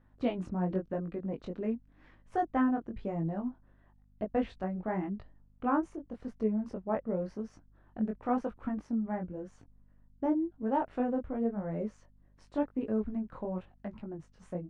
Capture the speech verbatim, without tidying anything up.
Jane smiled at them good-naturedly, sat down at the piano, a Bechstein grand, glanced at the festoons of white roses and the cross of crimson ramblers, then, without further preliminaries, struck the opening chord and commenced to sing.